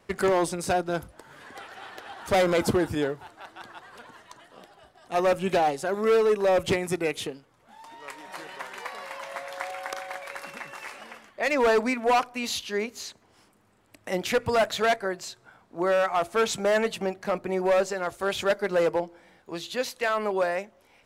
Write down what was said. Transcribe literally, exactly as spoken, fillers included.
girls inside the Playmates with you. I love you guys. I really love Jane's Addiction. Love you too, buddy. Anyway, we'd walk these streets, and Triple X Records, where our first management company was and our first record label, was just down the way.